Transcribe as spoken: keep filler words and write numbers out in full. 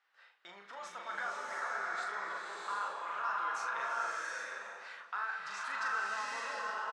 И не просто показывать какую сторону, а радуется этому. А действительно наоборот.